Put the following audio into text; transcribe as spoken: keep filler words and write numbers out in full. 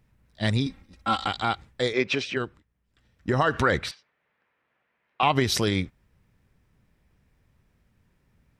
And he, uh, uh, it just, your, your heart breaks. Obviously,